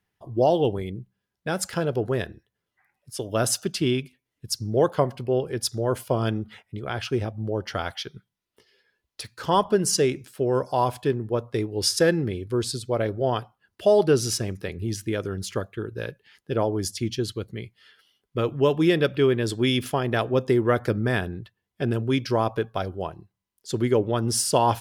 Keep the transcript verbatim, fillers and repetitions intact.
wallowing, that's kind of a win. It's less fatigue, it's more comfortable, it's more fun, and you actually have more traction. To compensate for often what they will send me versus what I want, Paul does the same thing. He's the other instructor that, that always teaches with me. But what we end up doing is we find out what they recommend, and then we drop it by one. So we go one soft